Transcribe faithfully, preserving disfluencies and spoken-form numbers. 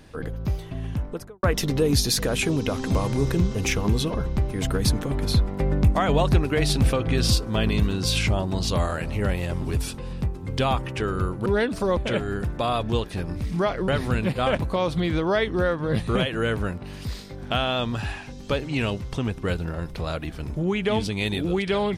Let's go right to today's discussion with Doctor Bob Wilkin and Sean Lazar. Here's Grace in Focus. All right, welcome to Grace in Focus. My name is Sean Lazar, and here I am with Doctor Doctor Bob Wilkin, right, Reverend. Doctor calls me the Right Reverend. Right Reverend. Um, but you know, Plymouth Brethren aren't allowed even we don't, using any of those. We don't